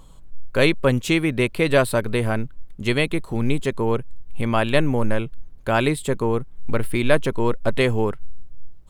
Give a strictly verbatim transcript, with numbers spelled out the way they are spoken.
ਕਈ ਪੰਛੀ ਵੀ ਦੇਖੇ ਜਾ ਸਕਦੇ ਹਨ, ਜਿਵੇਂ ਕਿ ਖੂਨੀ ਚਕੋਰ, ਹਿਮਾਲੀਅਨ ਮੋਨਲ, ਕਾਲੀਜ਼ ਚਕੋਰ, ਬਰਫ਼ੀਲਾ ਚਕੋਰ ਅਤੇ ਹੋਰ।